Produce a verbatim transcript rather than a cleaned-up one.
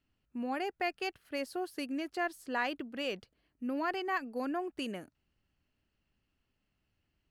ᱢᱚᱬᱮ packet Fresho signature sliced bread ᱱᱚᱣᱟ ᱨᱮᱱᱟᱜ ᱜᱚᱱᱚᱝ ᱛᱤᱱᱟᱹᱜ ?